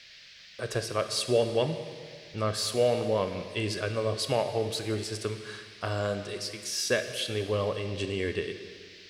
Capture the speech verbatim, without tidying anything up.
I tested like Swan One. Now Swan One is another smart home security system, and it's exceptionally well engineered. It